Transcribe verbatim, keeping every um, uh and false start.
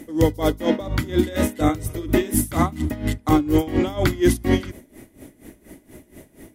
Rubber dubber fearless dance to this song, and round our waist we